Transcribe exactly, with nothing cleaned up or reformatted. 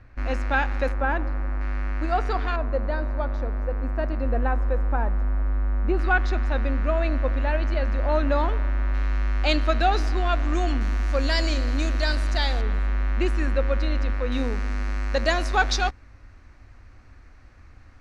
FESPAD. We also have the dance workshops that we started in the last FESPAD. These workshops have been growing in popularity, as you all know. And for those who have room for learning new dance styles, this is the opportunity for you. The dance workshop